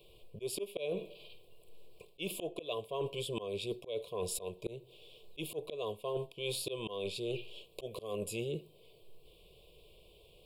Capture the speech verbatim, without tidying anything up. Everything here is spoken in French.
De ce fait, il faut que l'enfant puisse manger pour être en santé. Il faut que l'enfant puisse manger pour grandir.